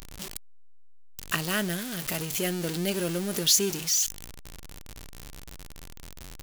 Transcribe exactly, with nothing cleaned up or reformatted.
a Lana acariciando el negro lomo de Osiris.